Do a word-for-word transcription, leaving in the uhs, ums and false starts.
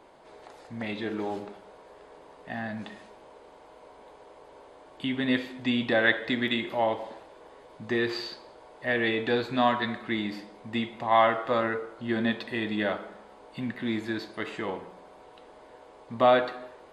major lobe, and even if the directivity of this array does not increase, the power per unit area increases for sure. But